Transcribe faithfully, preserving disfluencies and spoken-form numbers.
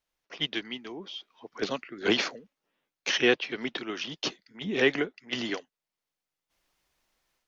Pli de Minos représente le griffon, créature mythologique mi-aigle mi-lion.